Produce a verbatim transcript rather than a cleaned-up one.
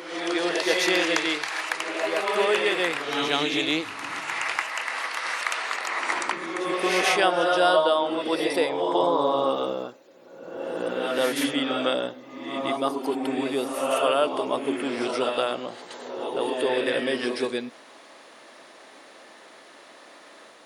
Io ho il piacere di, di accogliere Jean-Gilly. Ci conosciamo già da un po' di tempo, eh, dal film di Marco Tullio, fra l'altro Marco Tullio Giordano, l'autore della Meglio Gioventù.